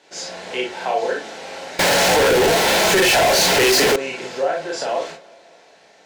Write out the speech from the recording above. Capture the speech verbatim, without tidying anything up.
a powered fish house. Basically, you can drive this out.